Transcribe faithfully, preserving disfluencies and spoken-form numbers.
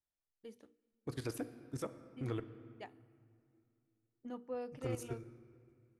Listo. ¿Me escuchaste? ¿Listo? Sí, Dale. ya. No puedo Entonces, creerlo.